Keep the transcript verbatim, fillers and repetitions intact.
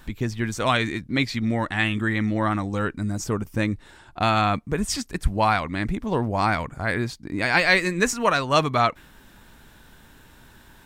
because you're just, oh, it makes you more angry and more on alert and that sort of thing. Uh, but it's just, it's wild, man. People are wild. I just, I, I, and this is what I love about